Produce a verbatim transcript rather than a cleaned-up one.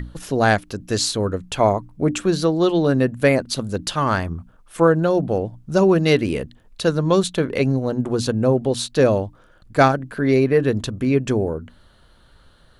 Both laughed at this sort of talk, which was a little in advance of the time, for a noble, though an idiot, to the most of England was a noble still, God created and to be adored.